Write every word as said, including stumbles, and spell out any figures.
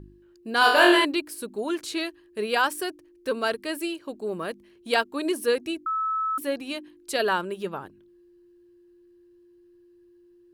ناگالینڈٕکۍ سکوٗل چھِ ریاست تہٕ مرکزی حکوٗمت یا کُنہِ ذٲتی ذٔریعہٕ چلاونہٕ یِوان۔